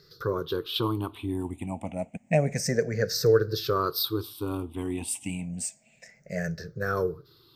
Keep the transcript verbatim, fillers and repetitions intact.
project showing up here. We can open it up and we can see that we have sorted the shots with uh, various themes. And now